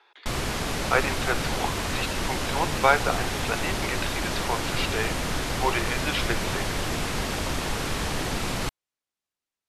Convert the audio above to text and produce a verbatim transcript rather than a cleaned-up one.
Bei dem Versuch, sich die Funktionsweise eines Planetengetriedes vorzustellen, wurde Ilse schwitzig.